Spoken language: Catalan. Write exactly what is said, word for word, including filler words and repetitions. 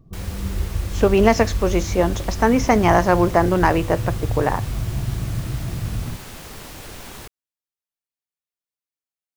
Sovint les exposicions estan dissenyades al voltant d'un hàbitat particular.